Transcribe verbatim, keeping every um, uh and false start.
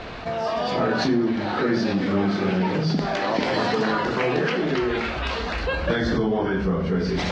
Our two crazy moves there, I guess. Thanks for the warm intro, Tracy.